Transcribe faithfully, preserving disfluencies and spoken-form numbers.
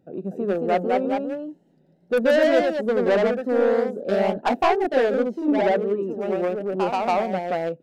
You can see the rubbery, the various little rubber tools, and I find that they're a little too rubbery to work with how I play.